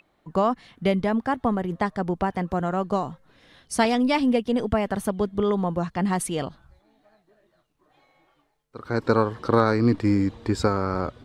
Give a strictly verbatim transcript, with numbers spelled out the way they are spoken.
dan Damkar pemerintah Kabupaten Ponorogo. Sayangnya hingga kini upaya tersebut belum membuahkan hasil. Terkait teror kera ini di Desa